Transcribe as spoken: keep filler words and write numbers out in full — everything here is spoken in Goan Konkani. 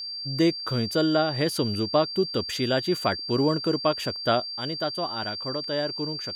देख खंय चल्ला हें समजुपाक तूं तपशीलाची फाटपुरवण करपाक शकता आनी ताचो आराखडो तयार करूंक शकता.